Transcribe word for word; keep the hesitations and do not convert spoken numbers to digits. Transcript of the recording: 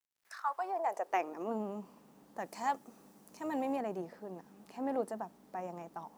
เขาก็ยืนยันจะแต่งนะมึงแต่แค่แค่มันไม่มีอะไรดีขึ้นอะแค่ไม่รู้จะแบบไปยังไงต่อ